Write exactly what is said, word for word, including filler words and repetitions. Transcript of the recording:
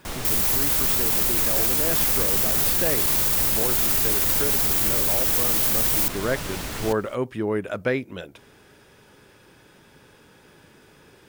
three percent will be held in escrow by the state. Morrison said it's critical to note all funds must be directed toward opioid abatement.